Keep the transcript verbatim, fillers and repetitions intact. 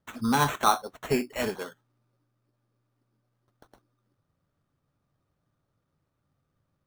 the mascot of Tape Editor.